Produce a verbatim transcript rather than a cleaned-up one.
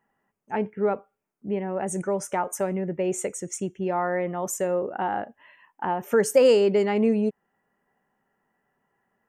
I grew up, you know, as a Girl Scout, so I knew the basics of C P R and also uh, uh, first aid, and I knew you